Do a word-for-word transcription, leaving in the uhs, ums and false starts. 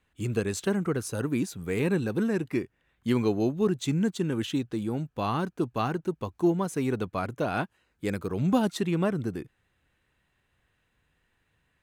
இந்த ரெஸ்டாரண்டோட சர்வீஸ் வேற லெவல்ல இருக்கு. இவங்க ஒவ்வொரு சின்ன சின்ன விஷயத்தையும் பார்த்து பார்த்து பக்குவமா செய்யறத பார்த்தா எனக்கு ரொம்ப ஆச்சரியமா இருந்தது.